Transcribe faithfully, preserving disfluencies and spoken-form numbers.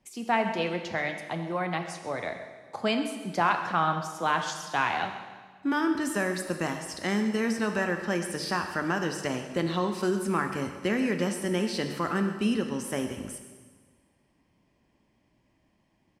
sixty-five day returns on your next order. Quince.com slash style. Mom deserves the best, and there's no better place to shop for Mother's Day than Whole Foods Market. They're your destination for unbeatable savings.